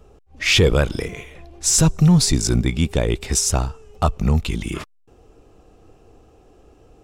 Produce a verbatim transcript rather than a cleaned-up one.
Chevrolet, सपनों सी जिंदगी का एक हिस्सा अपनों के लिए।